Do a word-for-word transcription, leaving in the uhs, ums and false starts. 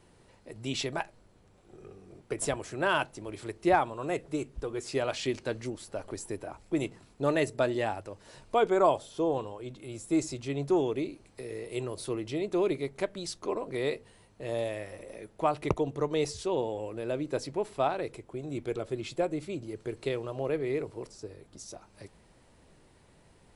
dice ma pensiamoci un attimo, riflettiamo, non è detto che sia la scelta giusta a quest'età, quindi non è sbagliato. Poi però sono i, gli stessi genitori eh, e non solo i genitori che capiscono che eh, qualche compromesso nella vita si può fare e che quindi per la felicità dei figli e perché è un amore vero forse chissà. Ecco.